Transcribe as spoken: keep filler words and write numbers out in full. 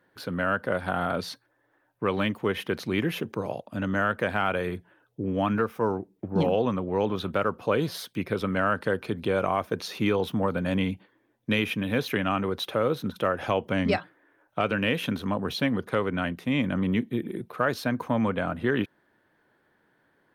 America has relinquished its leadership role, and America had a wonderful role, yeah. and the world was a better place because America could get off its heels more than any nation in history and onto its toes and start helping yeah. other nations. And what we're seeing with COVID nineteen, I mean, you, Christ, send Cuomo down here.